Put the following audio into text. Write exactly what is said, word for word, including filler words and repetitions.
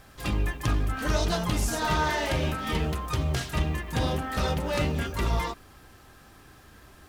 Curled up beside you, won't come when you call.